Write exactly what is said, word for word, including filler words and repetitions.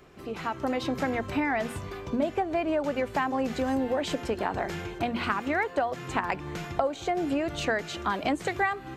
If you have permission from your parents, make a video with your family doing worship together and have your adult tag Ocean View Church on Instagram